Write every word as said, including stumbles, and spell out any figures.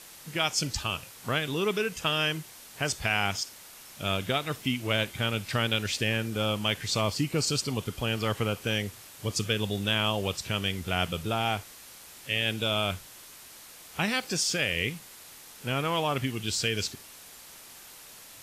got some time, right? A little bit of time has passed, uh, gotten our feet wet, kind of trying to understand uh, Microsoft's ecosystem, what the plans are for that thing, what's available now, what's coming, blah, blah, blah. And uh, I have to say, now I know a lot of people just say this,